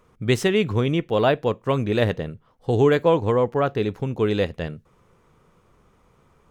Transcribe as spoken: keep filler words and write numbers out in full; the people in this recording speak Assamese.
বেচেৰী ঘৈণী পলাই পত্ৰং দিলেহেঁতেন, শহুৰেকৰ ঘৰৰ পৰা টেলিফোন কৰিলেহেঁতেন